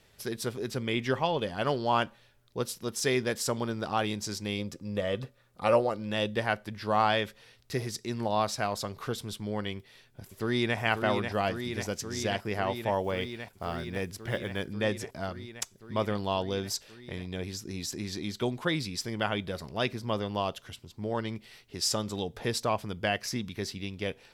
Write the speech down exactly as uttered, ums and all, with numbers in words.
It's, it's a it's a major holiday. I don't want let's let's say that someone in the audience is named Ned. I don't want Ned to have to drive to his in-laws' house on Christmas morning, a three and a half three hour drive, because that's exactly how far away uh, Ned's Ned's um, mother-in-law lives. And you know he's he's he's he's going crazy. He's thinking about how he doesn't like his mother-in-law. It's Christmas morning. His son's a little pissed off in the back seat because he didn't get